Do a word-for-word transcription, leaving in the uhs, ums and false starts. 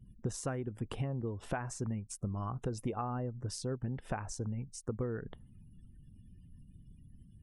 The sight of the candle fascinates the moth as the eye of the serpent fascinates the bird.